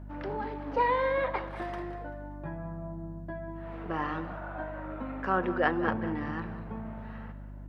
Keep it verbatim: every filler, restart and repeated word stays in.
Tuaca. Bang, kalau dugaan Mak benar,